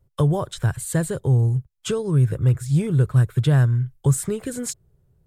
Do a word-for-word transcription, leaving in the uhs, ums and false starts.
A watch that says it all, jewelry that makes you look like the gem, or sneakers and